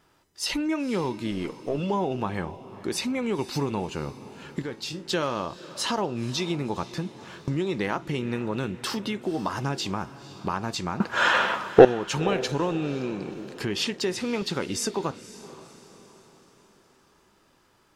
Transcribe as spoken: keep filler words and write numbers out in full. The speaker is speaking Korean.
생명력이 어마어마해요. 그 생명력을 불어넣어줘요. 그러니까 진짜 살아 움직이는 것 같은? 분명히 내 앞에 있는 거는 투디고 만화지만 만화지만 어, 정말 저런 그 실제 생명체가 있을 것 같